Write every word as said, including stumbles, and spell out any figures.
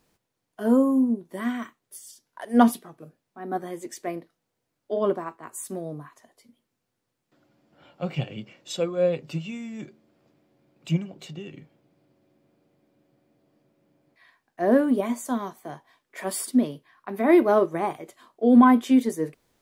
Oh, that. Not a problem. My mother has explained all about that small matter to me. Okay, so uh, do you... do you know what to do? Oh, yes, Arthur. Trust me, I'm very well read. All my tutors have